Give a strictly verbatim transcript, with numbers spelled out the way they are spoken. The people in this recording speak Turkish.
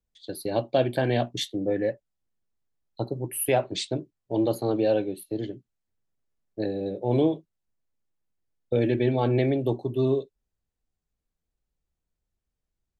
açıkçası. Hatta bir tane yapmıştım böyle takı kutusu yapmıştım. Onu da sana bir ara gösteririm. Ee, onu böyle benim annemin dokuduğu